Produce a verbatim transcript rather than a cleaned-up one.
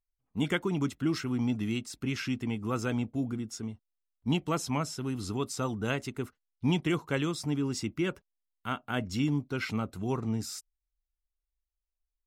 Не какой-нибудь плюшевый медведь с пришитыми глазами-пуговицами, не пластмассовый взвод солдатиков, не трехколесный велосипед, а один тошнотворный стул.